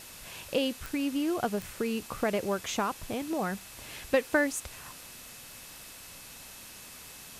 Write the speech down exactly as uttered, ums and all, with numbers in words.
a preview of a free credit workshop, and more. But first,